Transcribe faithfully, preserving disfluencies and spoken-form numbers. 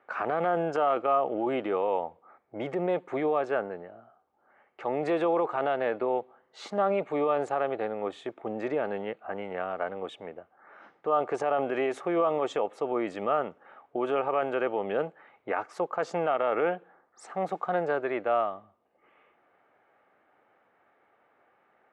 가난한 자가 오히려 믿음에 부요하지 않느냐. 경제적으로 가난해도 신앙이 부요한 사람이 되는 것이 본질이 아니냐라는 것입니다. 또한 그 사람들이 소유한 것이 없어 보이지만 오 절 하반절에 보면 약속하신 나라를 상속하는 자들이다.